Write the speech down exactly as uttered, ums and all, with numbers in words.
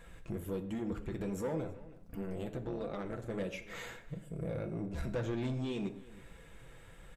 в дюймах перед эндзоны. Это был мертвый мяч. Даже линейный